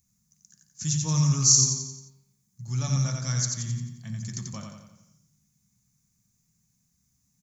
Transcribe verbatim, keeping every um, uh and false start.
fishball noodle soup, gula melaka ice cream, and ketupat.